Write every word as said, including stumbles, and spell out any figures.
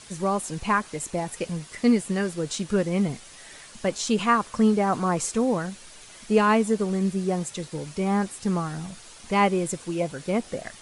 because Ralston packed this basket and goodness knows what she put in it. But she half cleaned out my store. The eyes of the Lindsay youngsters will dance tomorrow. That is, if we ever get there.